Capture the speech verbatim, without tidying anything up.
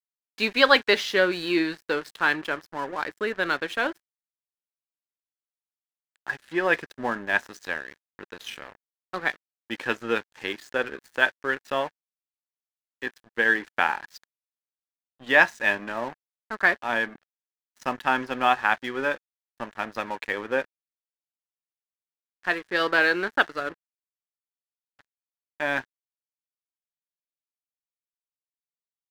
Do you feel like this show used those time jumps more wisely than other shows? I feel like it's more necessary for this show. Okay. Because of the pace that it's set for itself, it's very fast. Yes and no. Okay. I'm sometimes I'm not happy with it. Sometimes I'm okay with it. How do you feel about it in this episode? Eh.